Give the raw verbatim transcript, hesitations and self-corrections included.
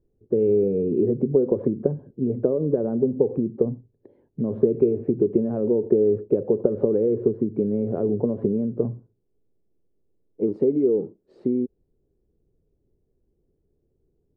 ese tipo de cositas, y he estado indagando un poquito. No sé que si tú tienes algo que, que acotar sobre eso, si tienes algún conocimiento. En serio, sí.